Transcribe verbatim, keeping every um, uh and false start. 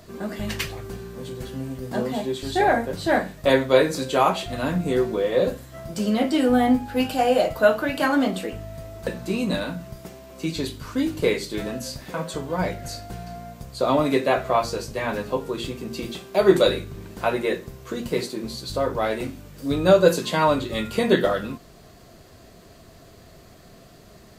Okay. Introduce me. Okay. Introduce yourself. Sure, sure. Hey everybody, this is Josh, and I'm here with Dina Doolin, Pre-K at Quail Creek Elementary. Dina teaches Pre-K students how to write. So I want to get that process down, and hopefully she can teach everybody how to get Pre-K students to start writing. We know that's a challenge in kindergarten.